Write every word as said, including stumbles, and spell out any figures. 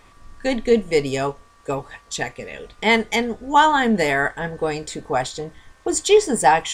Good, good video. Go check it out. And, and while I'm there, I'm going to question, was Jesus actually